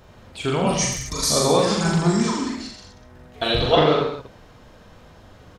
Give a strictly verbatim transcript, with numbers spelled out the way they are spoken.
Tu longes à droite. À la droite.